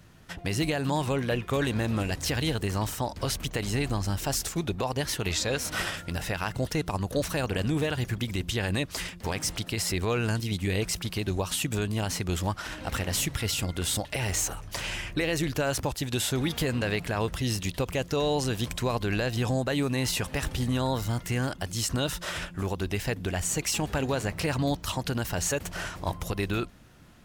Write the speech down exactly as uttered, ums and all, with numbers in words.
mais également vol d'alcool et même la tirelire des enfants hospitalisés dans un fast-food Bordères-sur-l'Échesse. Une affaire racontée par nos confrères de la Nouvelle République des Pyrénées. Pour expliquer ces vols, l'individu a expliqué devoir subvenir à ses besoins après la suppression de son R S A. Les résultats sportifs de ce week-end avec la reprise du top quatorze, victoire de l'Aviron Bayonnais sur Perpignan vingt et un à dix-neuf, lourde défaite de la section paloise à Clermont trente-neuf à sept en Pro D deux.